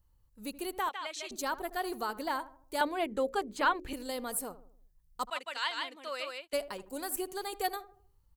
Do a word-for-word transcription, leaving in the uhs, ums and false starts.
विक्रेता आपल्याशी ज्या प्रकारे वागला त्यामुळे डोकं जाम फिरलंय माझं. आपण काय म्हणतोय ते ऐकूनच घेतलं नाही त्यानं.